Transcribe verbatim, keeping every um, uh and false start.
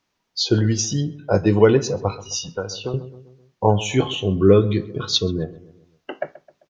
Celui-ci a dévoilé sa participation en sur son blog personnel.